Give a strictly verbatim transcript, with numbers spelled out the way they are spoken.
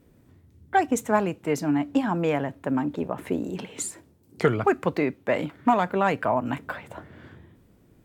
Kaikista välittyy semmoinen ihan mielettömän kiva fiilis. Kyllä. Huipputyyppejä. Me ollaan kyllä aika onnekkaita.